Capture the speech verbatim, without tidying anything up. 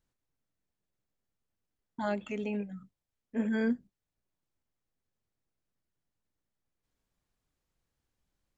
Ah, qué lindo. Ujú.